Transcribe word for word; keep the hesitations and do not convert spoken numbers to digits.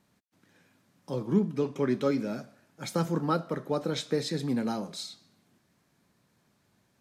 El grup del cloritoide està format per quatre espècies minerals.